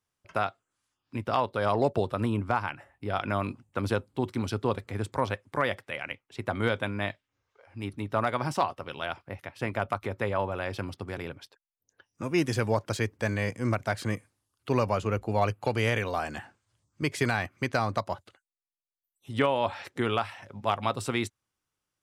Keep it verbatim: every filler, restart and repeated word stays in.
että niitä autoja on lopulta niin vähän ja ne on tämmöisiä tutkimus- ja tuotekehitysprojekteja, niin sitä myöten ne, niitä, niitä on aika vähän saatavilla ja ehkä senkään takia teidän ovelle ei semmoista vielä ilmesty. No viitisen vuotta sitten, niin ymmärtääkseni tulevaisuuden kuva oli kovin erilainen. Miksi näin? Mitä on tapahtunut? Joo, kyllä. Varmaan tuossa